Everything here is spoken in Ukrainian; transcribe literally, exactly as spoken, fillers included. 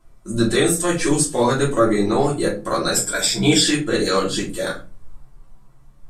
З дитинства чув спогади про війну як про найстрашніший період життя.